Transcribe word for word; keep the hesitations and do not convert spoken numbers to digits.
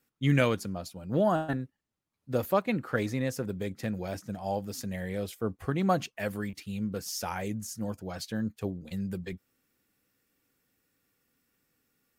you know it's a must win. One, the fucking craziness of the Big Ten West and all of the scenarios for pretty much every team besides Northwestern to win the Big